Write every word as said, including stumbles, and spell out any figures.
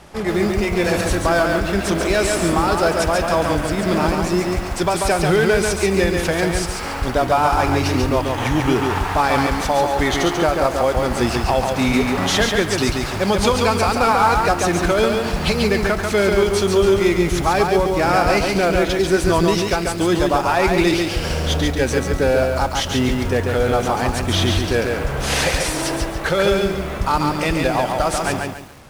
Gewinnt gegen den F C Bayern München zum ersten Mal seit zweitausendsieben ein Heimsieg. Sebastian Hoeneß in den Fans und da war eigentlich nur noch Jubel beim VfB Stuttgart. Da freut man sich auf die Champions League. Emotionen ganz anderer Art gab es in Köln. Hängende Köpfe null zu null gegen Freiburg. Ja, rechnerisch ist es noch nicht ganz durch, aber eigentlich steht der siebte Abstieg der Kölner Vereinsgeschichte fest. Köln am Ende, auch das ein